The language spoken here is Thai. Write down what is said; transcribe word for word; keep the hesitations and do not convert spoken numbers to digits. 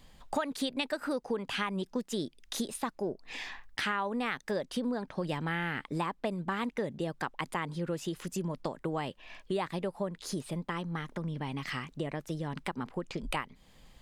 คนคิดเนี่ยก็คือคุณทานิกุจิคิซากุเขาเนี่ยเกิดที่เมืองโทยาม่าและเป็นบ้านเกิดเดียวกับอาจารย์ฮิโรชิฟุจิโมโตะด้วยอยากให้ทุกคนขีดเส้นใต้มาร์กตรงนี้ไว้นะคะเดี๋ยวเราจะย้อนกลับมาพูดถึงกัน